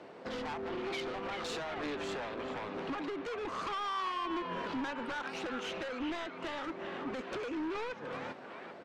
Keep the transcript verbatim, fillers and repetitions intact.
עכשיו אי אפשר, נכון. מודדים חום, מרווח של שתי מטר, בכנות.